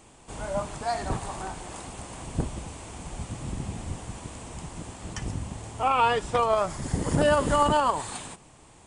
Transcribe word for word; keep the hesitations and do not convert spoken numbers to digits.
Alright, so uh, what the hell's going on?